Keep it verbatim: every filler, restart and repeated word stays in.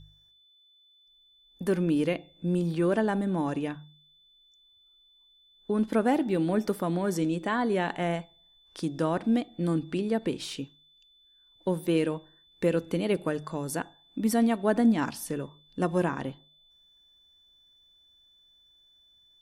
Dormire migliora la memoria. Un proverbio molto famoso in Italia è «Chi dorme non piglia pesci», ovvero per ottenere qualcosa bisogna guadagnarselo, lavorare.